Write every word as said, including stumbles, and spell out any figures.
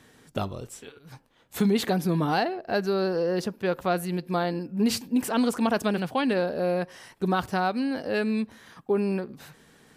damals? Für mich ganz normal. Also ich habe ja quasi mit meinen nicht nichts anderes gemacht, als meine Freunde äh, gemacht haben. Ähm, und